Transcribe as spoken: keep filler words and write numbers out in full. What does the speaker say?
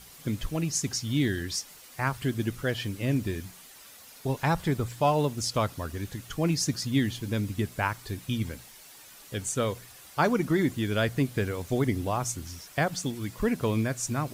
Some twenty-six years after the Depression ended, well, after the fall of the stock market, it took twenty-six years for them to get back to even. And so I would agree with you that I think that avoiding losses is absolutely critical, and that's not